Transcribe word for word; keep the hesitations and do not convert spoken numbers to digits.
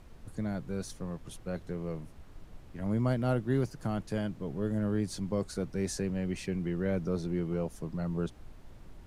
looking at this from a perspective of, you know, we might not agree with the content, but we're going to read some books that they say maybe shouldn't be read. Those of you who will for members.